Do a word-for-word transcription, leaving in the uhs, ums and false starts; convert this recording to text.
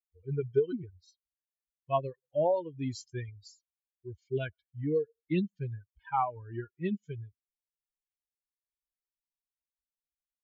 or in the billions. Father, all of these things reflect your infinite power, your infinite